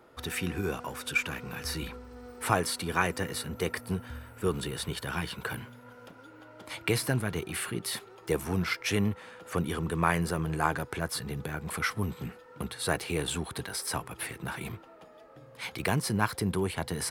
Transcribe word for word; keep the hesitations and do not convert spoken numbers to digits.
viel höher aufzusteigen als sie. Falls die Reiter es entdeckten, würden sie es nicht erreichen können. Gestern war der Ifrit, der Wunsch-Djinn, von ihrem gemeinsamen Lagerplatz in den Bergen verschwunden und seither suchte das Zauberpferd nach ihm. Die ganze Nacht hindurch hatte es